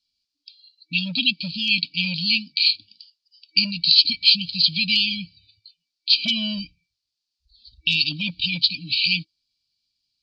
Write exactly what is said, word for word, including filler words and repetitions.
Now I'm going to provide a link in the description of this video to uh, a web page that will have